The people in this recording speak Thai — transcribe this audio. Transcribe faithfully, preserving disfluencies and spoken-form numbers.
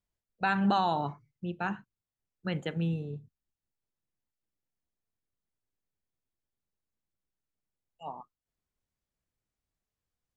บางบ่อมีปะเหมือนจะมีบ่อ